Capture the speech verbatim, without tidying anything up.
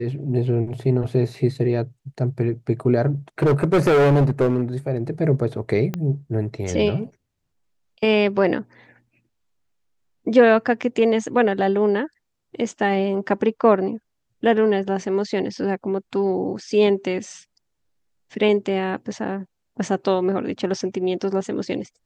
es- eso sí no sé si sería tan pe- peculiar. Creo que pues obviamente todo el mundo es diferente, pero pues ok, lo entiendo. Sí, eh, bueno, yo veo acá que tienes, bueno, la luna está en Capricornio. La luna es las emociones, o sea, como tú sientes frente a, pues a, pues a todo, mejor dicho, los sentimientos, las emociones.